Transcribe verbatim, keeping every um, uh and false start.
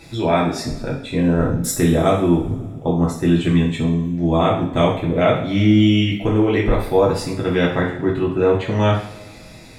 zoado, assim, sabe? Tinha destelhado, algumas telhas de amianto tinham voado e tal, quebrado. E quando eu olhei pra fora, assim, pra ver a parte de cobertura dela, tinha uma